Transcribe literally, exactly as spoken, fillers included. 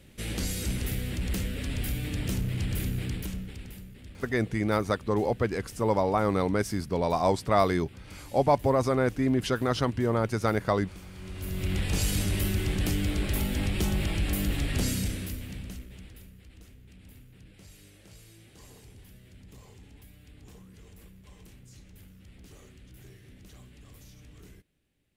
Argentína, za ktorú opäť exceloval Lionel Messi, zdolala Austráliu. Oba porazené týmy však na šampionáte zanechali